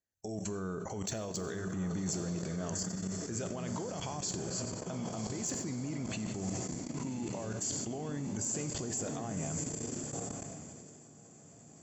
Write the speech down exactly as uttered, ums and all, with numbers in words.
over hotels or Airbnbs or anything else, is that when I go to hostels, I'm, I'm basically meeting people who are exploring the same place that I am.